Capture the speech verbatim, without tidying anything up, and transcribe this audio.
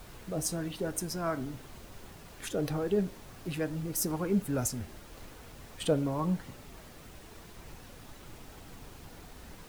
Was soll ich dazu sagen? Stand heute, ich werde mich nächste Woche impfen lassen. Stand morgen,